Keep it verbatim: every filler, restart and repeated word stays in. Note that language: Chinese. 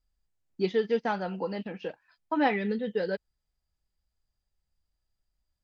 也是就像咱们国内城市，后面人们就觉得